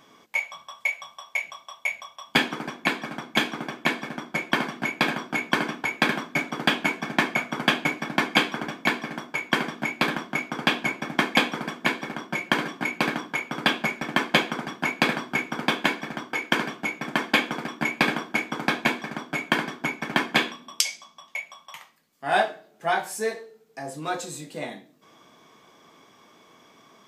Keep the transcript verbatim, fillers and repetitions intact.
Alright, practice it as much as you can.